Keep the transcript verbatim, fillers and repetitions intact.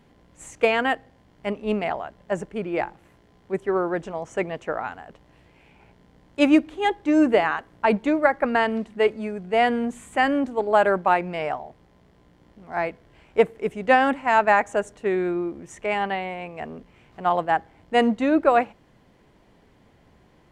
scan it, and email it as a P D F with your original signature on it. If you can't do that, I do recommend that you then send the letter by mail, right? If, if you don't have access to scanning and, and all of that, then do go ahead